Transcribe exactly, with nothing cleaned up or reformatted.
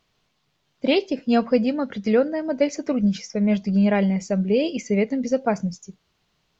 В-третьих, необходима определенная модель сотрудничества между Генеральной Ассамблеей и Советом Безопасности.